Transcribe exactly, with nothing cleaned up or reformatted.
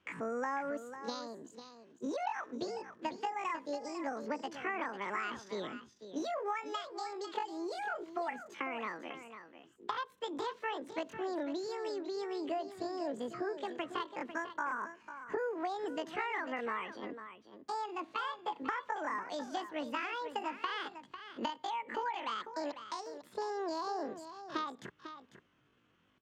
close, close games. games. You don't beat the Philadelphia Eagles with a turnover last year. You won that game because you forced turnovers. That's the difference between really, really good teams, is who can protect the football, who wins the turnover margin. And the fact that Buffalo is just resigned to the fact that their quarterback in eighteen games had